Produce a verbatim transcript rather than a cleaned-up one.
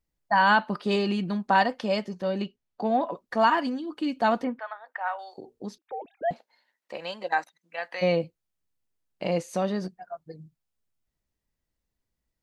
Tá, porque ele não para quieto, então ele com clarinho que ele estava tentando arrancar o os pontos, né. Tem nem graça, esse gato é é só Jesus na causa dele.